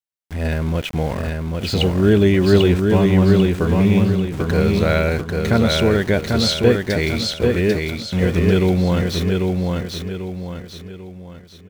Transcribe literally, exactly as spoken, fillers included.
and much more. And much this more. is a really, really, really, really for me, really because I kind of sort of got to spectate a bit near the middle one, the middle one, the middle one, the middle one.